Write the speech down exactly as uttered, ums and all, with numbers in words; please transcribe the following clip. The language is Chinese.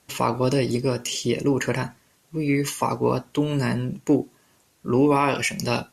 法国的一个铁路车站，位于法国东南部卢瓦尔省的